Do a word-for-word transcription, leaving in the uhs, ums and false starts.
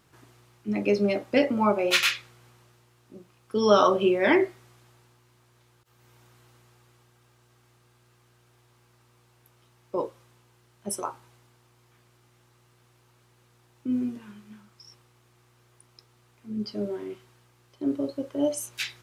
And that gives me a bit more of a glow here. Oh, that's a lot. And down the nose. Come into my temples with this.